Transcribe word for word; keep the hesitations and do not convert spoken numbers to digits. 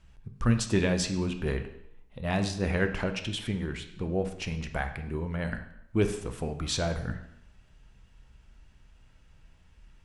The prince did as he was bid, and as the hair touched his fingers, the wolf changed back into a mare, with the foal beside her.